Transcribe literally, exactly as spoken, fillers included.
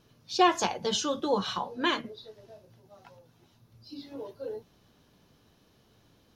下载的速度好慢。